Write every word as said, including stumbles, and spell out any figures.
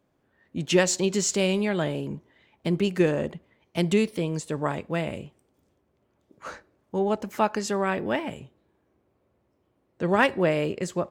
You just need to stay in your lane and be good and do things the right way. Well, what the fuck is the right way? The right way is what